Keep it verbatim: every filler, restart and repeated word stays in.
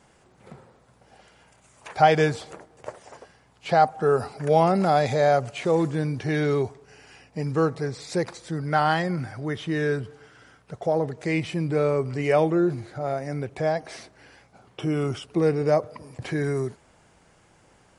Titus chapter one, I have chosen to, in verses six through nine, which is the qualifications of the elders uh, in the text, to split it up to